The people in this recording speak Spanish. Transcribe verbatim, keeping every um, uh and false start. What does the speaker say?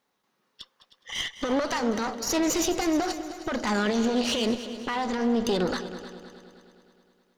Por lo tanto, se necesitan dos portadores del gen para transmitirla.